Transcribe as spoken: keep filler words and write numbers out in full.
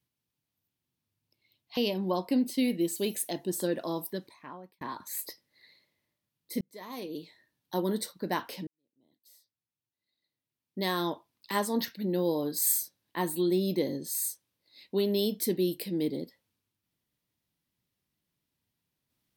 Hey, and welcome to this week's episode of the Powercast. Today, I want to talk about commitment. Now, as entrepreneurs, as leaders, we need to be committed.